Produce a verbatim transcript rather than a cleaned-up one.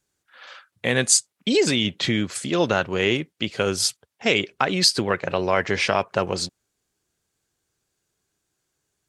And it's easy to feel that way because, hey, I used to work at a larger shop that was